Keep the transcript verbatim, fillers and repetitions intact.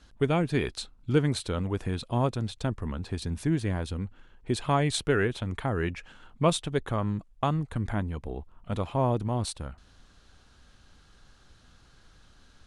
Without it, Livingstone, with his ardent temperament, his enthusiasm, his high spirit and courage, must have become uncompanionable and a hard master.